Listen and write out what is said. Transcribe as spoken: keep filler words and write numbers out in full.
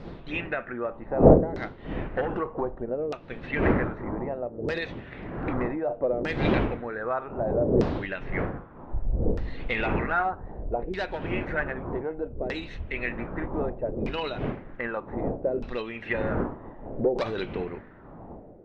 tienda a privatizar la caja, otros cuestionaron las pensiones que recibirían las mujeres y medidas paramétricas como elevar la edad de jubilación. En la jornada, la gira comienza en el interior del país, en el distrito de Changuinola, en la occidental provincia de Bocas del Toro.